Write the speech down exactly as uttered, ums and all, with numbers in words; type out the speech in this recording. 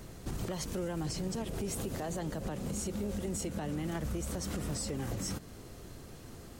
Les programacions artístiques en què participin principalment artistes professionals.